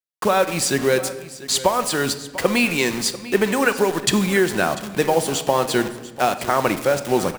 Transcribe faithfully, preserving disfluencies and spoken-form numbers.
Cloud e-cigarettes sponsors comedians. They've been doing it for over two years now. They've also sponsored uh, comedy festivals like